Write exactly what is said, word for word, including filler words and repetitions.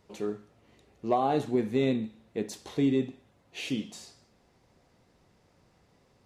lies within its pleated sheets.